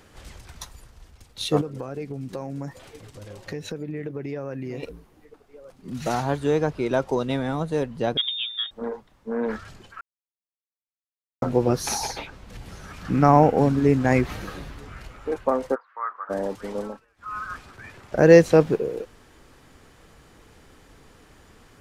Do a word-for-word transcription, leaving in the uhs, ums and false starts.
चलो बाहर ही घूमता हूँ मैं। कैसा भी लीड बढ़िया वाली है। बाहर जो है अकेला कोने में हो उसे जाकर वो बस नाउ ओनली नाइफ। ये कौन सा स्पॉट बनाया तुमने? अरे सब